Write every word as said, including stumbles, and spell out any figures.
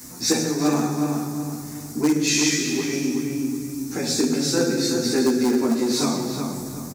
Zechariah, which we pressed in the service instead of the appointed psalm.